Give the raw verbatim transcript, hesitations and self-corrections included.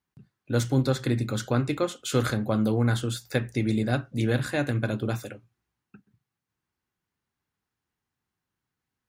Los puntos críticos cuánticos surgen cuando una susceptibilidad diverge a temperatura cero.